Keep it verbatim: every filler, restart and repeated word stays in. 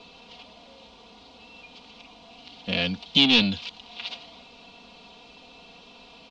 And Keenan